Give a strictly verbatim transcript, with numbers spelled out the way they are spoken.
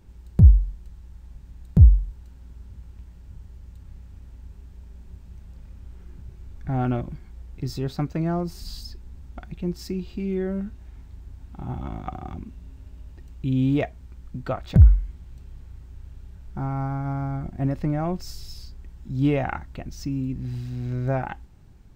Uh, no. Is there something else I can see here? Um, yeah, gotcha. Uh, anything else? Yeah, I can see that.